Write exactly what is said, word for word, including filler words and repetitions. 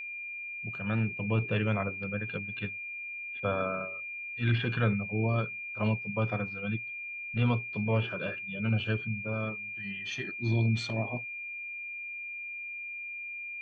وكمان اتطبقت تقريبا على الزمالك قبل كده. ف ايه الفكرة ان هو طالما اتطبقت على الزمالك ليه ما تطبقش على الاهلي؟ يعني انا شايف ان ده شيء ظلم الصراحة.